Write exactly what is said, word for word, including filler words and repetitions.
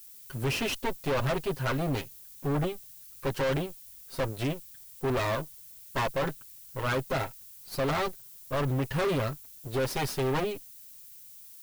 विशिष्ट त्योहार की थाली में पूड़ी, कचौड़ी, सब्जी, पुलाव, पापड़, रायता, सलाद और मिठाइयाँ जैसे सेवई,